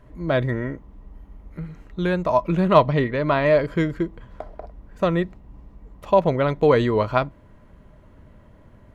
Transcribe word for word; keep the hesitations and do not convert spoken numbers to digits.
หมายถึงเลื่อนต่อเลื่อนออกไปอีกได้ไหมอ่ะคือคือตอนนี้พ่อผมกำลังป่วยอยู่อะครับ